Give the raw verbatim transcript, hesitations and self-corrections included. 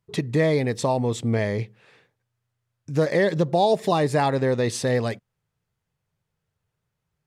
today, and it's almost May, the air, the ball flies out of there, they say, like